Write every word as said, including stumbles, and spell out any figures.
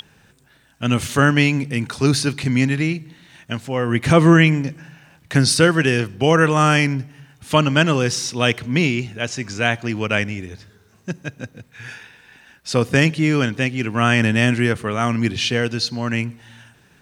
an affirming, inclusive community, and for a recovering conservative, borderline fundamentalists like me, that's exactly what I needed. So thank you, and thank you to Ryan and Andrea for allowing me to share this morning.